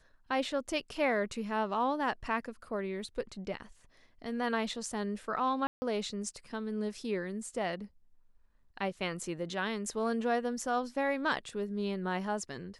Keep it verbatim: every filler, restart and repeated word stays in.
I shall take care to have all that pack of courtiers put to death, and then I shall send for all my relations to come and live here instead. I fancy the giants will enjoy themselves very much with me and my husband."